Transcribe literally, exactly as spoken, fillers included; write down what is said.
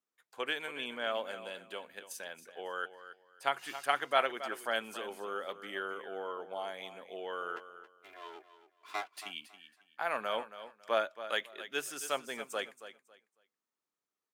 put it in an email and then don't hit send, or talk to, talk about it with your friends over a beer or wine or, you know, hot tea. I don't know, but like this is something that's like